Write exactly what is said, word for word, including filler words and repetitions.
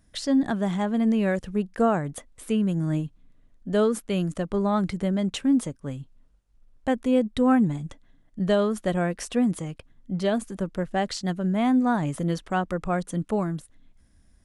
action of the heaven and the earth regards, seemingly, those things that belong to them intrinsically. But the adornment, those that are extrinsic, just as the perfection of a man lies in his proper parts and forms,